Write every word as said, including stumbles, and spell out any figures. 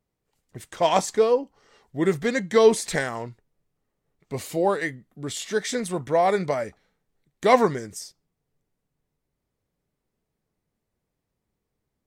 If Costco would have been a ghost town before it, restrictions were brought in by governments,